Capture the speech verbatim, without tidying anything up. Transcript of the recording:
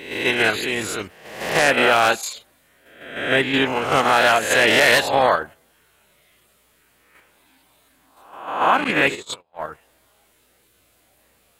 you know, seen some caveats. Maybe you didn't want to come right out and say, yeah, it's hard. Why do we make it so hard?